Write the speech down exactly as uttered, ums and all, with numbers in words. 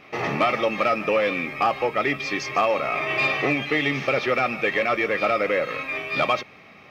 Marlon Brando en Apocalipsis ahora. Un film impresionante que nadie dejará de ver. La base